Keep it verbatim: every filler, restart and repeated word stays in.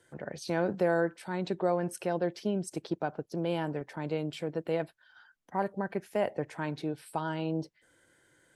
You know, they're trying to grow and scale their teams to keep up with demand. They're trying to ensure that they have product market fit. They're trying to find